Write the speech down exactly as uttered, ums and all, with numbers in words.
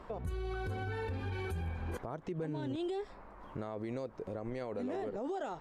பார்த்திபன் நீங்க? நான் வினோத், ரம்யாவோட லவர். லவரா?